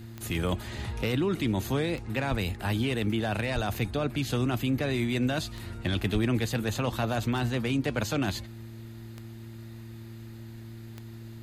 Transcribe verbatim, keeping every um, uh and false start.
El último fue grave. Ayer en Vila-real afectó al piso de una finca de viviendas en el que tuvieron que ser desalojadas más de veinte personas.